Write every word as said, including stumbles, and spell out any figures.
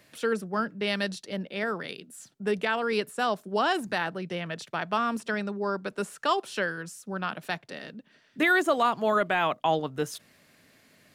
Sculptures weren't damaged in air raids. The gallery itself was badly damaged by bombs during the war, but the sculptures were not affected. There is a lot more about all of this